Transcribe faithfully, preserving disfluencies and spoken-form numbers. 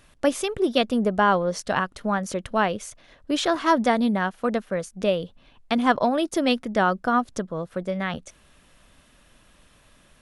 By simply getting the bowels to act once or twice, we shall have done enough for the first day, and have only to make the dog comfortable for the night.